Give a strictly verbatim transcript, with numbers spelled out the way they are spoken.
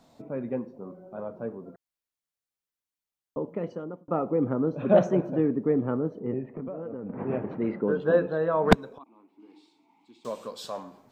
I played against them and I tabled the. Okay, so enough about Grimhammers. The best thing to do with the Grimhammers is convert them yeah. into these gorgeous they, they are in the pipeline for this, just so I've got some.